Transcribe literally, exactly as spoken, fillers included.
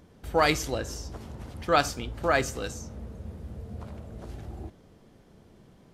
Priceless. Trust me, priceless.